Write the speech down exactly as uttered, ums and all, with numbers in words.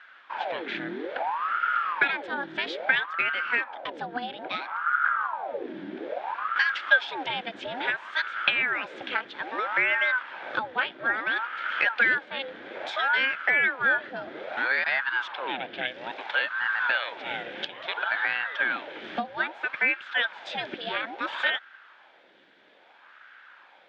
structure. But until a fish browns around a hook, it's a waiting net. Each fishing day, the team has six arrows to catch a blue marlin, a white marlin, a dolphin, tuna, and a wahoo. We're having this communicate with the tip in the bill. Keep it around through. But once the time starts two p m, the sun